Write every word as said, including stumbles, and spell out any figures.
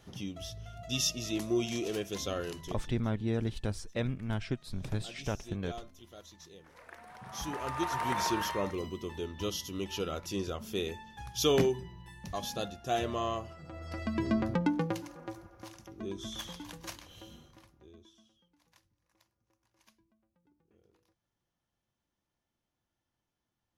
cubes. This is a Moyu M F S R M twenty. Auf dem alljährlich das Emdener Schützenfest stattfindet. So I'm going to do the same scramble on both of them just to make sure that things are fair. So I'll start the timer. This, this.